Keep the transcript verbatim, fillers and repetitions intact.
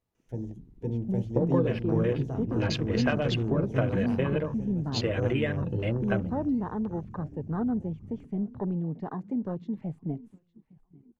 Las pesadas puertas de cedro se abrían lentamente.